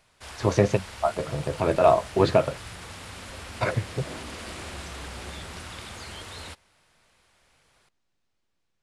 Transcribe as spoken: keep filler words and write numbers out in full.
挑戦せんかって感じで食べたら美味しかったです。